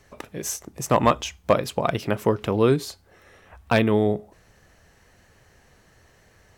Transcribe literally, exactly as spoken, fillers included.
It's it's not much, but it's what I can afford to lose. I know